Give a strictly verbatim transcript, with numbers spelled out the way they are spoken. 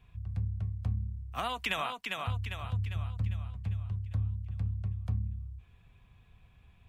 あ、沖縄、沖縄、沖縄、沖縄、沖縄。